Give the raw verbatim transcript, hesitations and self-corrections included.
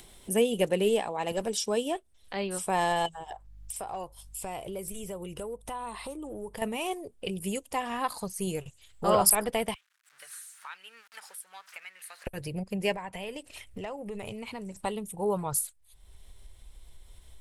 زي جبلية او على جبل شوية. ايوه. ف فا اه فلذيذة، والجو بتاعها حلو، وكمان الفيو بتاعها خطير، اه. والاسعار بتاعتها حلوة جدا. وعاملين خصومات كمان الفترة دي، ممكن دي ابعتها لك لو بما ان احنا بنتكلم في جوه مصر.